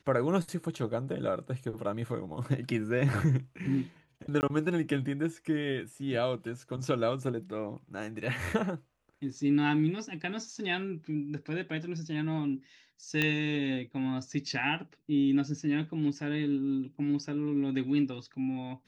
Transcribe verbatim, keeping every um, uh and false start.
Para algunos sí fue chocante, la verdad es que para mí fue como equis de. Mm. En el momento en el que entiendes que sí, out es console out, sale todo. Nada, mentira. Y sí, no, a mí nos, acá nos enseñaron, después de Python nos enseñaron C, como C Sharp y nos enseñaron cómo usar el, cómo usar lo de Windows, como